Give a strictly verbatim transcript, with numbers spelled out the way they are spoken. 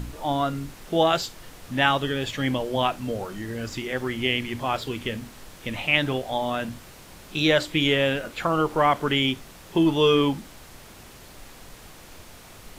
on Plus. Now they're going to stream a lot more. You're going to see every game you possibly can can handle on E S P N, Turner property, Hulu,